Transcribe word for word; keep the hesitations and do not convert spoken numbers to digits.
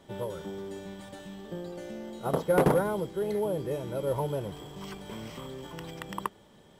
Board. I'm Scott Brown with Green Wind and Other Home Energy.